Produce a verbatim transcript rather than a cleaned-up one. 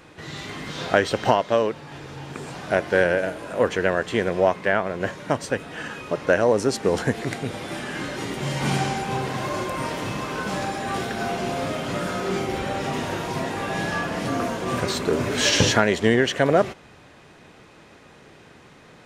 I used to pop out at the Orchard M R T and then walk down, and then I was like, what the hell is this building? Chinese New Year's coming up.